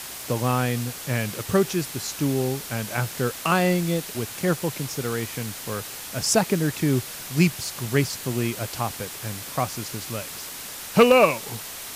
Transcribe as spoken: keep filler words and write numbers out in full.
the line and approaches the stool, and after eyeing it with careful consideration for a second or two, leaps gracefully atop it and crosses his legs. "Hello!"